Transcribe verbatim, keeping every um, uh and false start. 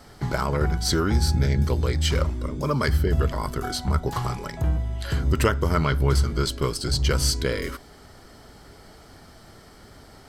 ballad series named The Late Show by one of my favorite authors, Michael Connelly. The track behind my voice in this post is Just Stay.